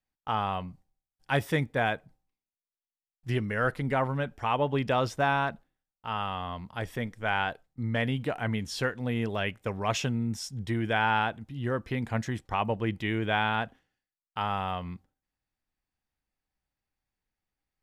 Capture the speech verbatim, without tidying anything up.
Um, I think that the American government probably does that. Um, I think that many, I mean, certainly like the Russians do that. European countries probably do that. Um,